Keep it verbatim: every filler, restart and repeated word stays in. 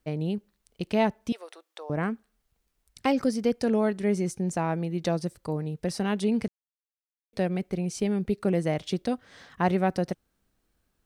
beni e che è attivo tuttora, è il cosiddetto Lord Resistance Army di Joseph Kony, personaggio incredibile per mettere insieme un piccolo esercito arrivato a